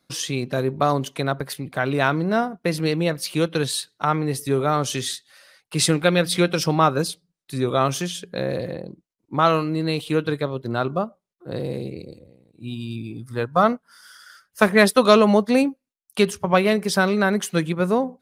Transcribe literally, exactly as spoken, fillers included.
τα rebounds και να παίξει καλή άμυνα. Παίζει με μία από τις χειρότερες άμυνες της διοργάνωσης και συνολικά μία από τις χειρότερες ομάδες της διοργάνωσης. Ε, μάλλον είναι χειρότερη και από την Άλμπα, ε, η Βιλερμπάν. Θα χρειαστεί τον καλό Μότλι και τους Παπαγιάννη και Σανλή να ανοίξουν το γήπεδο